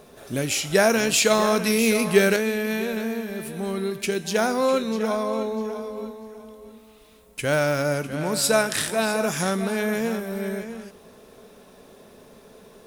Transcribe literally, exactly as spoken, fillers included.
لشگر شادی گرفت ملک جهان را، کرد مسخر همه